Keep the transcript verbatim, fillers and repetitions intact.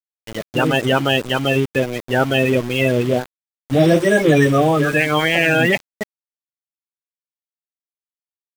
Ya, ya, me, ya, me, ya, me diste, ya me dio miedo ya. Ya le tiene miedo y no, yo tengo miedo ya.